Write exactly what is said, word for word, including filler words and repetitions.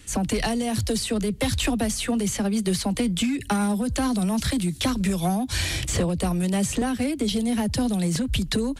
Santé alerte sur des perturbations des services de santé dues à un retard dans l'entrée du carburant. Ces retards menacent l'arrêt des générateurs dans les hôpitaux.